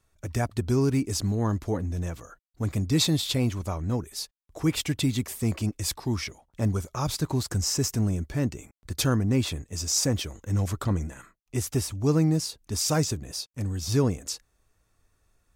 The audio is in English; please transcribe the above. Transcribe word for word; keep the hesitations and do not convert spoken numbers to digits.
Adaptability is more important than ever. When conditions change without notice, quick strategic thinking is crucial. And with obstacles consistently impending, determination is essential in overcoming them. It's this willingness, decisiveness, and resilience